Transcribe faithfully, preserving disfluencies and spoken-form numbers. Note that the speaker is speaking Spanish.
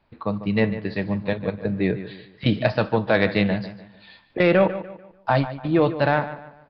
continente, según tengo entendido. Sí, hasta Punta Gallinas. Pero hay otra